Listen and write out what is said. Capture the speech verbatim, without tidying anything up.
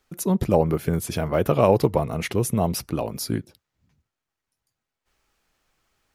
und Plauen befindet sich ein weiterer Autobahnanschluss namens Plauen Süd.